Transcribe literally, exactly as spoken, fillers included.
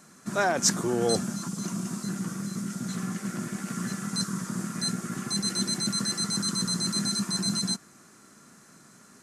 That's cool.